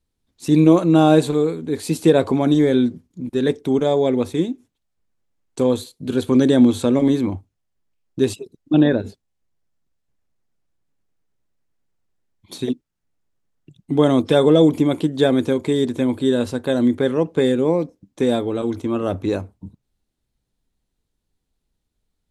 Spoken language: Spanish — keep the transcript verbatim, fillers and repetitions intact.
Si no, nada de eso existiera como a nivel de lectura o algo así, todos responderíamos a lo mismo, de ciertas maneras. Sí. Bueno, te hago la última que ya me tengo que ir, tengo que ir a sacar a mi perro, pero te hago la última rápida.